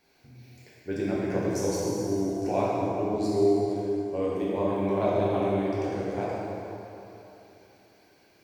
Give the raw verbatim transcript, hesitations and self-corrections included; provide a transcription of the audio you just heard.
Vedie napríklad k vzostupu tlaku, pulzu, e, pri hlavne noradrenalinu je to taká krátka.